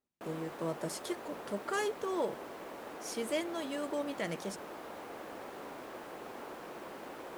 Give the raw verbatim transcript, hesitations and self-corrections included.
っていうと、私結構都会と自然の融合みたいな景色